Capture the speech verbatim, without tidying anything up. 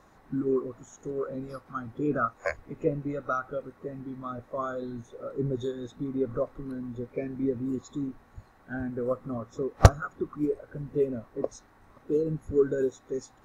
load or to store any of my data. It can be a backup, it can be my files, uh, images, P D F documents, it can be a V H D and whatnot. So I have to create a container. Its parent folder is test